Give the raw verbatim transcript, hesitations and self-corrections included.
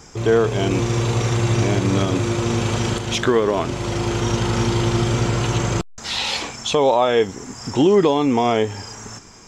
There and and um, screw it on. So I've glued on my